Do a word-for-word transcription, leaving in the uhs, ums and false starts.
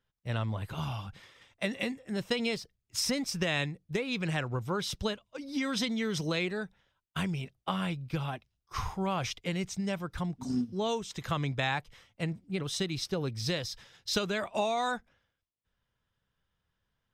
And I'm like, oh. And, and, and the thing is, since then, they even had a reverse split years and years later. I mean, I got crushed, and it's never come close to coming back. And, you know, City still exists. So there are